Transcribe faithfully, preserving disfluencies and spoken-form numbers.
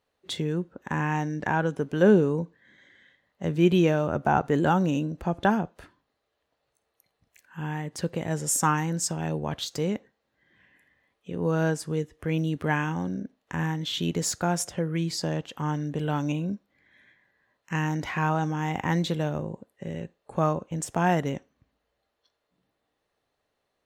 YouTube, and out of the blue, a video about belonging popped up. I took it as a sign, so I watched it. It was with Brené Brown, and she discussed her research on belonging and how Maya Angelou uh, quote inspired it.